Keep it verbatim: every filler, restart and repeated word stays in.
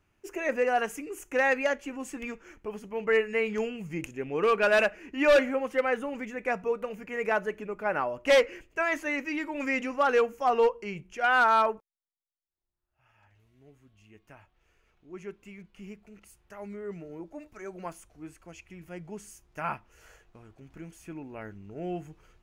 Se inscrever, galera, se inscreve e ativa o sininho pra você não perder nenhum vídeo, demorou, galera? E hoje vamos ter mais um vídeo daqui a pouco, então fiquem ligados aqui no canal, ok? Então é isso aí, fiquem com o vídeo, valeu, falou e tchau! Ai, um novo dia, tá? Hoje eu tenho que reconquistar o meu irmão. Eu comprei algumas coisas que eu acho que ele vai gostar. Eu comprei um celular novo,